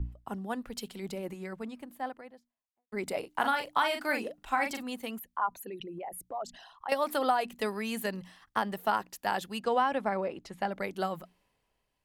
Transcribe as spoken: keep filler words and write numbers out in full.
on one particular day of the year when you can celebrate it every day. And I, I agree. Part of me thinks absolutely yes. But I also like the reason and the fact that we go out of our way to celebrate love